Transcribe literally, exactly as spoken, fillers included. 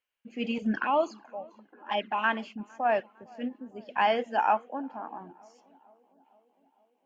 Für diesen Ausbruch albanischen Volk befinden sich also auch unter uns.